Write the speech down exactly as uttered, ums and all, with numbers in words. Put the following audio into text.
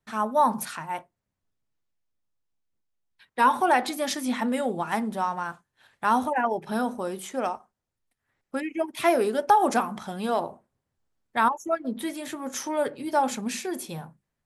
他旺财。然后后来这件事情还没有完，你知道吗？然后后来我朋友回去了，回去之后他有一个道长朋友，然后说你最近是不是出了遇到什么事情？